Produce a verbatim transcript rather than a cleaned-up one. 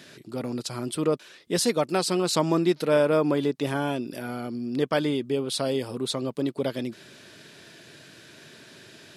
गराउन चाहन्छु र यसै घटनासँग सम्बन्धित रहेर मैले त्यहाँ नेपाली व्यवसायीहरूसँग पनि कुराकानी